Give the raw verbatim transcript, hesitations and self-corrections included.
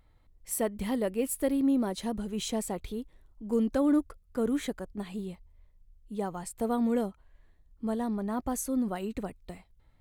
सध्या लगेच तरी मी माझ्या भविष्यासाठी गुंतवणूक करू शकत नाहीये या वास्तवामुळं मला मनापासून वाईट वाटतंय.